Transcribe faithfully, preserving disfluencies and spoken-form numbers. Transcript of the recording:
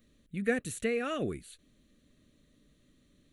You got to stay always.